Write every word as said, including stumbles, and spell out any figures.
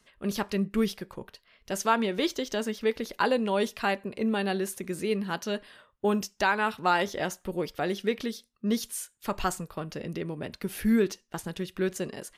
Und ich habe den durchgeguckt. Das war mir wichtig, dass ich wirklich alle Neuigkeiten in meiner Liste gesehen hatte. Und danach war ich erst beruhigt, weil ich wirklich nichts verpassen konnte in dem Moment. Gefühlt, was natürlich Blödsinn ist.